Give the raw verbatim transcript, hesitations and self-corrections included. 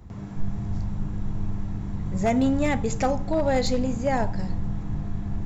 за меня бестолковая железяка